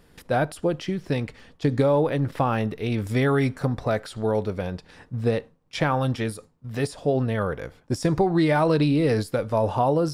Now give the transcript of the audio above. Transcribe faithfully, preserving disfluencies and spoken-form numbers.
If that's what you think, to go and find a very complex world event that challenges this whole narrative. The simple reality is that Valhalla's